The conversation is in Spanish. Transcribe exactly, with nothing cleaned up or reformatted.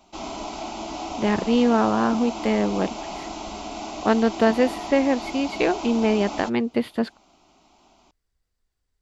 de arriba abajo y te devuelves. Cuando tú haces ese ejercicio, inmediatamente estás